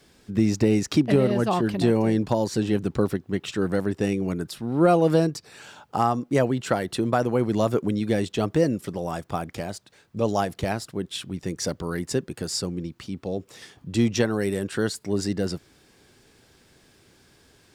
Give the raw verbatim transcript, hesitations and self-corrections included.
these days. Keep doing what you're connected. doing. Paul says you have the perfect mixture of everything when it's relevant. Um, yeah, we try to. And by the way, we love it when you guys jump in for the live podcast, the live cast, which we think separates it because so many people do generate interest. Lizzie does a